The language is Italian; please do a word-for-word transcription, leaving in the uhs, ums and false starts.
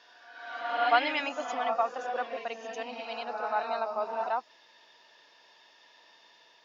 Quando il mio amico Simone Pauta assicura per parecchi giorni di venire a trovarmi alla Cosmograph